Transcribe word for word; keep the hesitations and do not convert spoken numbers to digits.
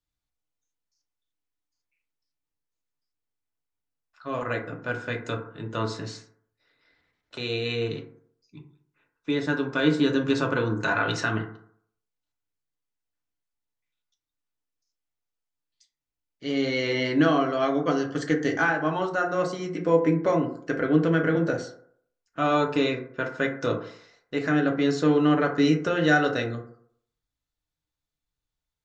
Correcto, perfecto. Entonces, ¿qué piensa tu país? Y yo te empiezo a preguntar, avísame. Eh, no, lo hago cuando después que te... Ah, vamos dando así tipo ping pong. Te pregunto, me preguntas. Ok, perfecto. Déjame, lo pienso uno rapidito, ya lo tengo.